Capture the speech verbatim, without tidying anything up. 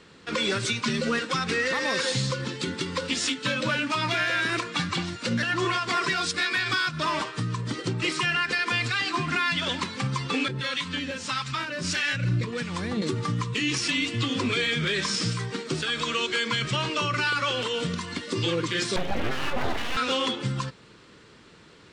Si te vuelvo a ver, vamos. Y si te vuelvo a ver, te juro por Dios que me mato. Quisiera que me caiga un rayo, un meteorito y desaparecer. Qué bueno, eh. Y si tú me ves, seguro que me pongo raro, porque soy